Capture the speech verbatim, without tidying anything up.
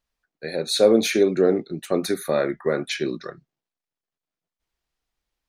They have seven children and twenty-five grandchildren.